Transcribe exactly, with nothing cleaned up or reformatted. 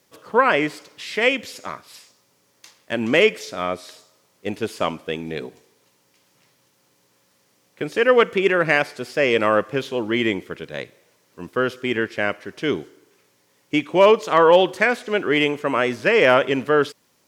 Christ shapes us and makes us into something new. Consider what Peter has to say in our epistle reading for today, from First Peter chapter two. He quotes our Old Testament reading from Isaiah in verse